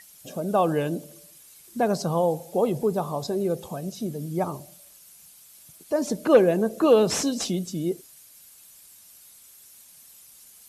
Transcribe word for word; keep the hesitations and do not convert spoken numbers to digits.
传道人，那个时候国语部就好像一个团契的一样，但是个人呢各司其职。